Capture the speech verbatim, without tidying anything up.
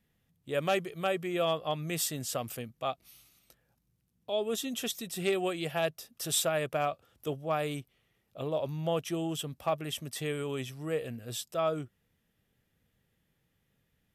Yeah, maybe maybe I'm missing something, but I was interested to hear what you had to say about the way a lot of modules and published material is written, as though